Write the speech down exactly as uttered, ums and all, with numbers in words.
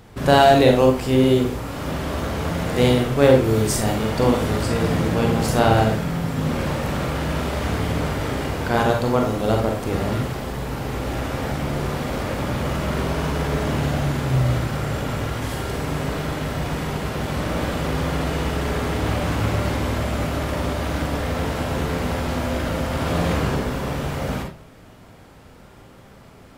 Tale Roque del pueblo de San entonces bueno está cada rato guardando la partida, ¿no?